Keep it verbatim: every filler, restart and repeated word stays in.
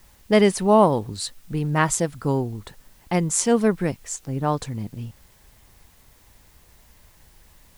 Let its walls be massive gold and silver bricks laid alternately.